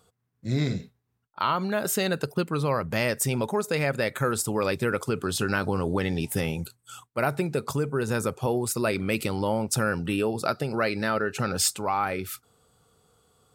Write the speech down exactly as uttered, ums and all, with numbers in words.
Mm. I'm not saying that the Clippers are a bad team. Of course, they have that curse to where like they're the Clippers. They're not going to win anything. But I think the Clippers, as opposed to like making long-term deals, I think right now they're trying to strive